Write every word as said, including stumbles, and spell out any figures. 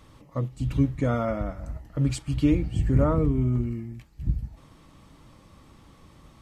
un petit truc à, à m'expliquer, parce que là... Euh,